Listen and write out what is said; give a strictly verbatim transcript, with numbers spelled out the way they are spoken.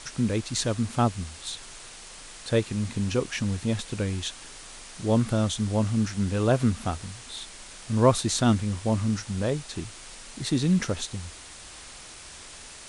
one hundred eighty-seven fathoms, taken in conjunction with yesterday's one thousand one hundred eleven fathoms, and Ross's sounding of one hundred eighty, this is interesting.